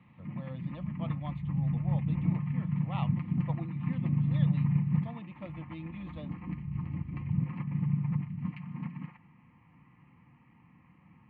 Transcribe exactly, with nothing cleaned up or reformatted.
Whereas in Everybody Wants to Rule the World, they do appear throughout, but when you hear them clearly, it's only because they're being used as